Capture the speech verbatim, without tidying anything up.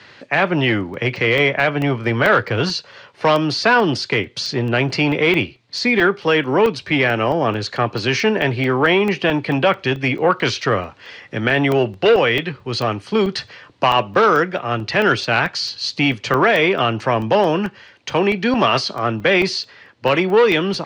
Avenue, a k a. Avenue of the Americas, from Soundscapes in nineteen eighty. Cedar played Rhodes piano on his composition, and he arranged and conducted the orchestra. Emmanuel Boyd was on flute, Bob Berg on tenor sax, Steve Teray on trombone, Tony Dumas on bass, Buddy Williams